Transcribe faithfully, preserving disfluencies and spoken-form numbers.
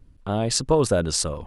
I suppose that is so.